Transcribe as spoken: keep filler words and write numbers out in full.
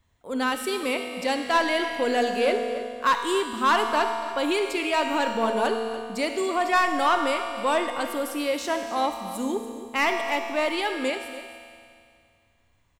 उनासी मे जनता लेल खोलल गेल आ ई भारतक पहिल चिड़ियाघर बनल जे दू हजार नौ मे world association of zoo and aquarium में